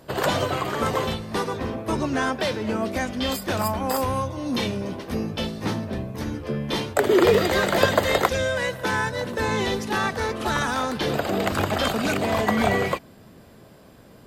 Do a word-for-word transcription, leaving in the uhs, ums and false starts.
Now, baby, you're casting your spell on me. You got me doing funny things like a clown. Just look at me.